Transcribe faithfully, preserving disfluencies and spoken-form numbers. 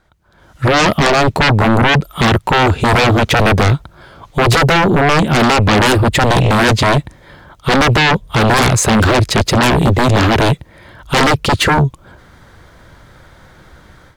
ᱨᱚᱲ ᱟᱲᱟᱝ ᱠᱚ ᱜᱩᱝᱨᱩᱫ ᱟᱨ ᱠᱚ ᱦᱤᱨᱟᱹ ᱦᱚᱪᱚ ᱞᱮᱫᱟ᱾ ᱚᱡᱮ ᱫᱚ ᱩᱱᱤ ᱟᱞᱮ ᱵᱟᱲᱟᱭ ᱦᱚᱪᱚ ᱞᱮᱫ ᱞᱮᱭᱟ ᱡᱮ ᱟᱞᱮ ᱫᱚ ᱟᱞᱮᱭᱟᱜ ᱥᱟᱸᱜᱷᱟᱨ ᱪᱟᱪᱞᱟᱣ ᱤᱫᱤ ᱞᱟᱦᱟᱨᱮ ᱟᱞᱮ ᱠᱤᱪᱷᱩ